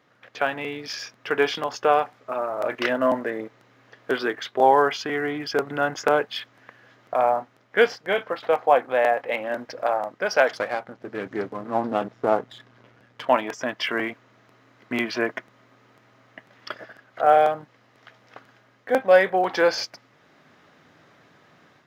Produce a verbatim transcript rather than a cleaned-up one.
Chinese traditional stuff. Uh, again, on the there's the Explorer series of Nonesuch. Uh, good, good for stuff like that. And uh, this actually happens to be a good one on Nonesuch, twentieth century music. Um, good label, just